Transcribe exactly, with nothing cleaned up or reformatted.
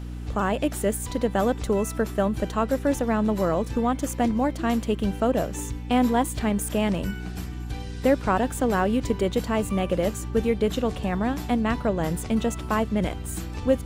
P L I exists to develop tools for film photographers around the world who want to spend more time taking photos and less time scanning. Their products allow you to digitize negatives with your digital camera and macro lens in just five minutes. With